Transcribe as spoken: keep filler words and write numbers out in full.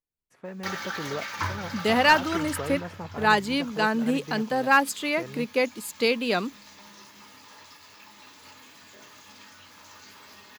देहरादून स्थित राजीव गांधी अंतर्राष्ट्रीय cricket stadium